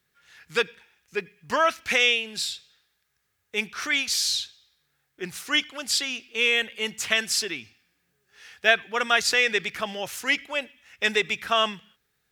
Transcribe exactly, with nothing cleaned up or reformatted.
The, the birth pains increase in frequency and intensity. That, what am I saying? They become more frequent and they become